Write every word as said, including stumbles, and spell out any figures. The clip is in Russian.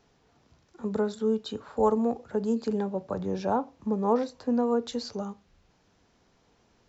образуйте форму родительного падежа множественного числа